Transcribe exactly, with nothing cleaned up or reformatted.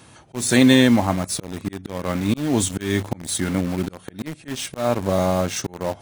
حسین محمد صالحی دارانی، عضو کمیسیون امور داخلی کشور و شورا